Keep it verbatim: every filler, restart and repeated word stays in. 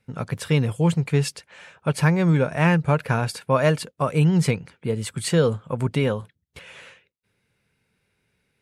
og Katrine Rosenqvist, og Tankemøller er en podcast, hvor alt og ingenting bliver diskuteret og vurderet.